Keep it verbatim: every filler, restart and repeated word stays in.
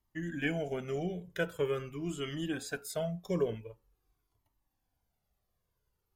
Rue Léon Renault, quatre-vingt-douze mille sept cents Colombes